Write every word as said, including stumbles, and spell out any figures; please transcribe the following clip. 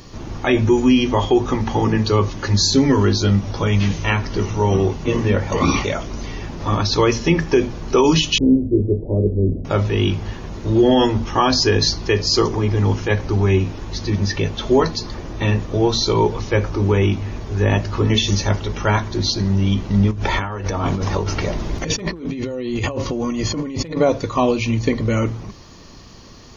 I believe, a whole component of consumerism playing an active role in their health care. Uh, so I think that those changes are part of a, of a long process that's certainly going to affect the way students get taught and also affect the way that clinicians have to practice in the new paradigm of healthcare. I think it would be very helpful when you th- when you think about the college and you think about